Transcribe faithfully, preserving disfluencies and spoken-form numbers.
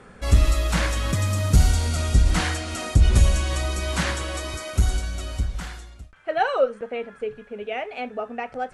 Hello, this is the Phantom Safety Pin again, and welcome back to Let's